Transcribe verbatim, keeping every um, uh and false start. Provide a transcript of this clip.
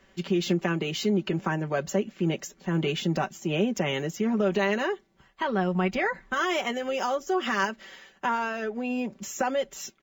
Education Foundation. You can find their website, phoenix foundation dot c a. Diana's here. Hello, Diana. Hello, my dear. Hi. And then we also have, uh, we Summit